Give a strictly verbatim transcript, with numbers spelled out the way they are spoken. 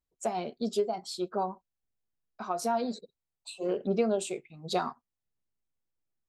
在一直在提高，好像一直是一定的水平这样。